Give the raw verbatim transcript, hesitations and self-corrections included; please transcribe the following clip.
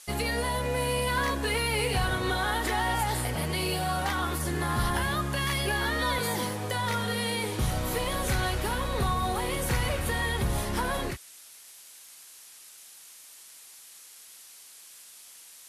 If you let me, I'll be out of my dress and into your arms tonight. I'll beg you not to doubt it. Feels like I'm always waiting. I'm